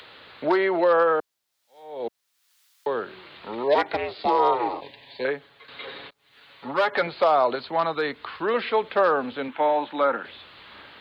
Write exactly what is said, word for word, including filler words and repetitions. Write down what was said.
We were, oh, word, reconciled. See? Reconciled. It's one of the crucial terms in Paul's letters.